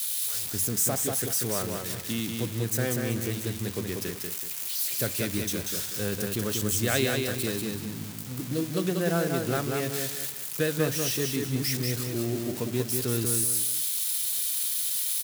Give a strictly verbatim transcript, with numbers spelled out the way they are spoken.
Jestem sapioseksualny i podniecają mnie inteligentne kobiety. I takie, wiecie, takie właśnie z jaja, takie, no, no generalnie dla mnie pewność siebie w uśmiechu u kobiet to jest